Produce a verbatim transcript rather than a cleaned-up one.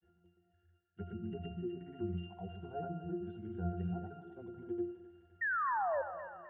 Aufgehalten sind, müssen wir wieder